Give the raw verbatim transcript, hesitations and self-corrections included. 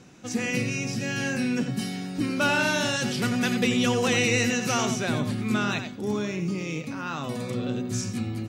But remember your way is also my way out.